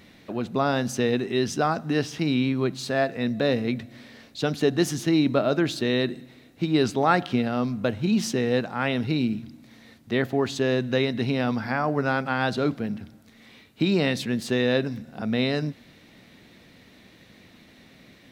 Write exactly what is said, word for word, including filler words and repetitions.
that was blind said, "Is not this he which sat and begged?" Some said, "This is he," but others said, "He is like him." But he said, "I am he." Therefore said they unto him, "How were thine eyes opened?" He answered and said, "A man